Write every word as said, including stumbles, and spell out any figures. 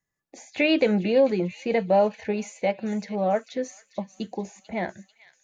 The street and building sit above three segmental arches of equal span.